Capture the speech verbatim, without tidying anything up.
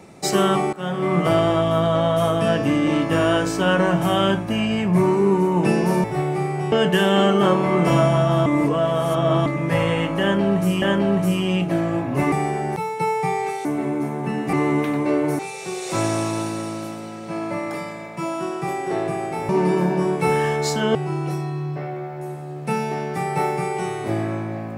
Resapkanlah di dasar hatimu, dalamlah medan hidupmu.